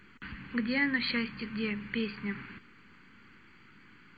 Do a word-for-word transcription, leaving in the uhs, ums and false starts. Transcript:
Где оно счастье, где? Песня.